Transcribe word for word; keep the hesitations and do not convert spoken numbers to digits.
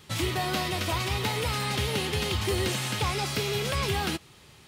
希望の鐘が鳴り響く悲しみ迷う